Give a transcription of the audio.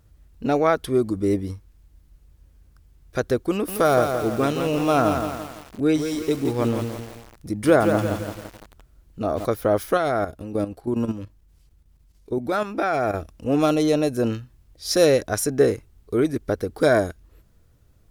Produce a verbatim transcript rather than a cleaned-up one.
na wɔatow egu baabi. Pataku no faa oguan no nwoma a woeyi egu hɔ no de duraa no ho, na ɔkɔfrafraa nguankuw no mu. Oguan ba a nwoma no yɛ ne dzen hyɛɛ ase dɛ oridzi pataku a